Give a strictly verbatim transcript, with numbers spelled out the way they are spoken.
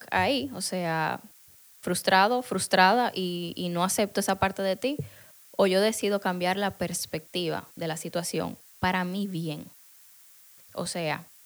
ahí, o sea, frustrado, frustrada y, y no acepto esa parte de ti, o yo decido cambiar la perspectiva de la situación para mi bien. O sea,